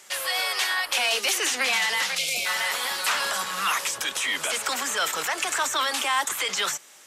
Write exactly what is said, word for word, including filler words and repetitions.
Hey, this is Rihanna. Un max de tubes. C'est ce qu'on vous offre vingt-quatre heures sur vingt-quatre, sept jours.